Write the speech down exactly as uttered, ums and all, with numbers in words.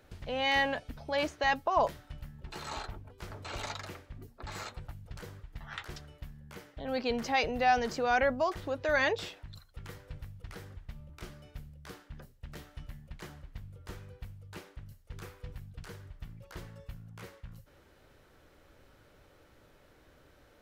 and place that bolt. And we can tighten down the two outer bolts with the wrench.